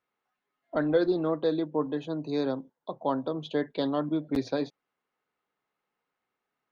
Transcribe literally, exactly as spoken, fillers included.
Under the no-teleportation theorem, a quantum state cannot be precise.